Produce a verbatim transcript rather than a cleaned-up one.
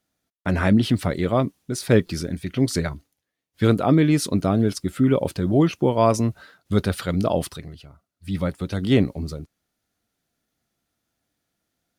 Ein heimlichen Verehrer missfällt diese Entwicklung sehr. Während Amelies und Daniels Gefühle auf der Überholspur rasen, wird der Fremde aufdringlicher. Wie weit wird er gehen, um sein